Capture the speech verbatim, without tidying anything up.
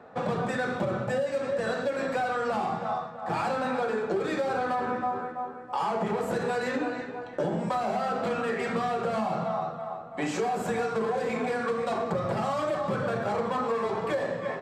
പത്തിനെ പ്രത്യേകം തിരഞ്ഞെടുക്കാനുള്ള കാരണങ്ങളിൽ ഒരു കാരണം ആ ദിവസങ്ങളിൽ ഉമ്മഹാത്തുൽ ഇബാദത്ത് വിശ്വാസികൾ നിർവഹിക്കേണ്ടുന്ന പ്രധാനപ്പെട്ട കർമ്മങ്ങളൊക്കെ